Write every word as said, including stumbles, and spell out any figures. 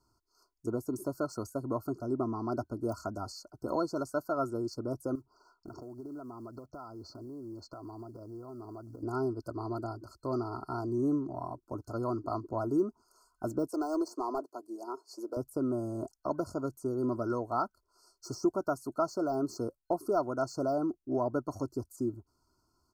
זה בעצם ספר שעוסק באופן כללי במעמד הפגי החדש. התיאוריה של הספר הזה היא שבעצם אנחנו רגילים למעמדות הישנים, יש את המעמד העליון, מעמד ביניים, ואת המעמד התחתון, העניים או הפרולטריון, פעם פועלים. אז בעצם היום יש מעמד פגיע, שזה בעצם אה, הרבה חבר'ה צעירים אבל לא רק, ששוק התעסוקה שלהם, שאופי העבודה שלהם הוא הרבה פחות יציב.